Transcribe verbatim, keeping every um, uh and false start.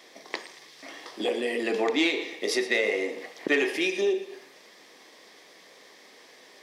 Le, le, le bordier, et c'était le figue.